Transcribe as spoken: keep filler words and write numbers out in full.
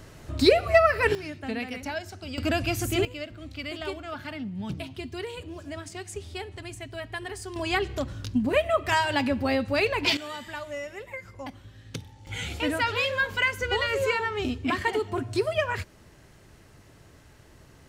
¿Quién voy a bajar mi estándar? Pero ¿cachado eso? Yo creo que eso ¿Sí? tiene que ver con querer la una bajar el moño. Es que tú eres demasiado exigente, me dice, tus estándares son muy altos. Bueno, cada la que puede, puede, y la que no aplaude desde lejos. Pero, esa misma frase me la decían a mí. Baja tú, ¿por qué voy a bajar?